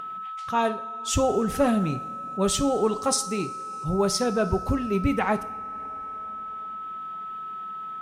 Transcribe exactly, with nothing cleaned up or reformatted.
قال سوء الفهم وسوء القصد هو سبب كل بدعة.